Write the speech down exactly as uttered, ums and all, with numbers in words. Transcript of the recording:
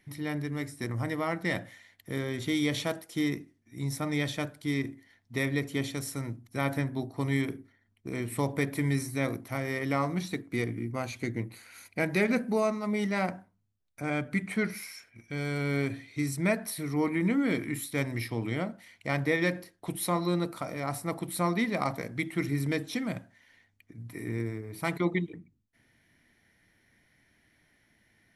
ilişkilendirmek isterim. Hani vardı ya, e, şey yaşat ki insanı yaşat ki devlet yaşasın. Zaten bu konuyu e, sohbetimizde ta- ele almıştık bir, bir başka gün. Yani devlet bu anlamıyla e, bir tür e, hizmet rolünü mü üstlenmiş oluyor? Yani devlet kutsallığını ka- aslında kutsal değil de bir tür hizmetçi mi? E, sanki o gün